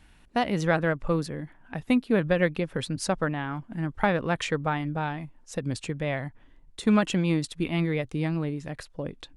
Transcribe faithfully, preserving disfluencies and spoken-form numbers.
That is rather a poser. I think you had better give her some supper now, and a private lecture by and by, said Mister Bear, too much amused to be angry at the young lady's exploit.